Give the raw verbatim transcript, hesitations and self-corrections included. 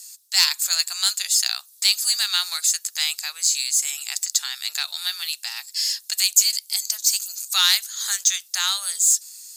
back for like a month or so. Thankfully, my mom works at the bank I was using at the time and got all my money back, but they did end up taking five hundred dollars